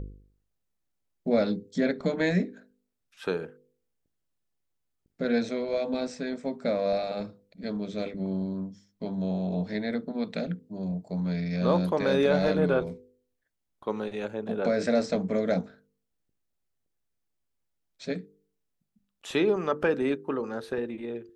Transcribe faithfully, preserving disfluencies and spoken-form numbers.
Cualquier comedia, Sí. pero eso va más enfocado a, digamos, algún como género como tal, como No, comedia comedia teatral general. o, Comedia o general. puede ser hasta un programa, ¿sí? Sí, una película, una serie.